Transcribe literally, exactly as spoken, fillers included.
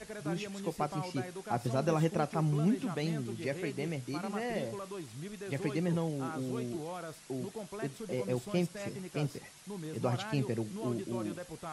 psicopata em si. Apesar dela retratar muito bem o Jeffrey Dahmer deles, é... Jeffrey Dahmer não, o... o, o é, é o Kemper, Kemper, Edward Kemper, o... o, o